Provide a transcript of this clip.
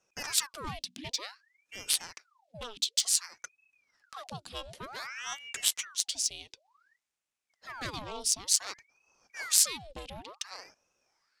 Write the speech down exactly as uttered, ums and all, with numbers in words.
That's a bright Peter, you said, not to suck. People come from their ancestors to see it. And Mother also said, you seem better to tell.